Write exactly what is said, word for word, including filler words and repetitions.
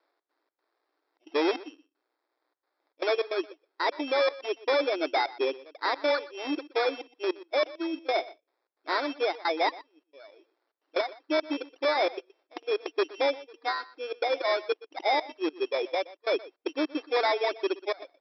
See? In other words, I don't know if you're saying about this, but I want you to play with me every day. I don't care how loud you play. Let's get you to play, and if you can change the costume today or get you happy with today, that's great. But this is what I want you to play.